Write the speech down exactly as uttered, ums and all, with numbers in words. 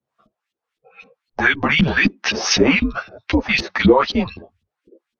Det blir litt seim på fiskelaken.